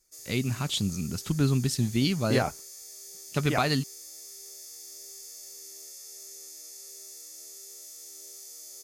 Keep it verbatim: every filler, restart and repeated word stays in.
Aiden Hutchinson. Das tut mir so ein bisschen weh, weil ja. ich glaube, wir ja. beide